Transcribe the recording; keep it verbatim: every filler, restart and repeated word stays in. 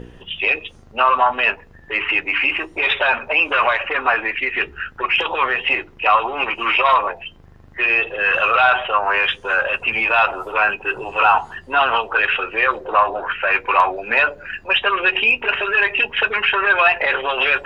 existentes. Normalmente tem sido difícil. Este ano ainda vai ser mais difícil, porque estou convencido que alguns dos jovens que uh, abraçam esta atividade durante o verão não vão querer fazê-lo por algum receio, por algum medo, mas estamos aqui para fazer aquilo que sabemos fazer bem, é resolver